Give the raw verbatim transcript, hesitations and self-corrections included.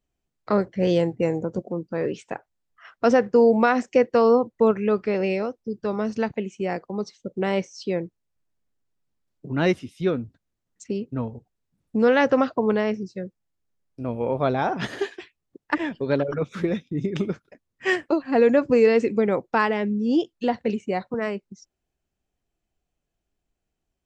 Ok, entiendo tu punto de vista. O sea, tú más que todo, por lo que veo, tú tomas la felicidad como si fuera una decisión, Una decisión. ¿sí? No, No la tomas como una decisión. no, ojalá, ojalá uno pudiera decirlo. Ojalá uno pudiera decir, bueno, para mí la felicidad es una decisión.